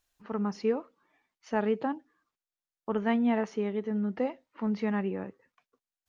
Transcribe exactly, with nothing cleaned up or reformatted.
informazio sarritan ordainarazi egiten dute funtzionarioek.